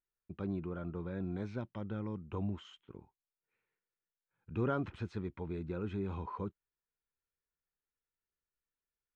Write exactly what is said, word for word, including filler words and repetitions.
Paní Durandové nezapadalo do mustru. Durand přece vypověděl, že jeho choť